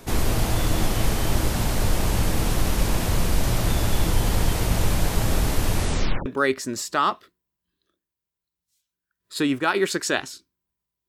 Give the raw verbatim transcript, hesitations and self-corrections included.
Brakes and stop. So you've got your success.